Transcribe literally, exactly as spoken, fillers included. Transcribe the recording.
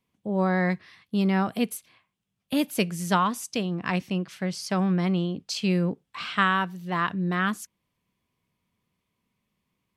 or, you know, it's, it's exhausting, I think, for so many to have that mask.